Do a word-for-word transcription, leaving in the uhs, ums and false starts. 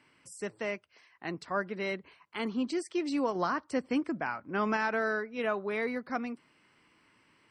specific and targeted, and he just gives you a lot to think about, no matter, you know, where you're coming